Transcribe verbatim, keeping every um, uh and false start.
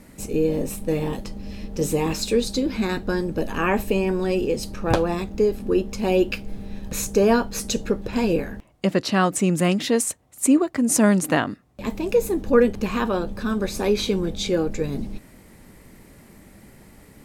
is that disasters do happen, but our family is proactive. We take steps to prepare. If a child seems anxious, see what concerns them. I think it's important to have a conversation with children.